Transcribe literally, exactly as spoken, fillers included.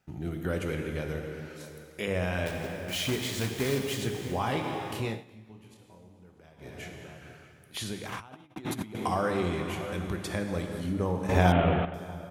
knew we graduated together. And she, she's like, Dave, she's like, why can't people just own their baggage? She's like, how do you get to be our age and pretend like you don't have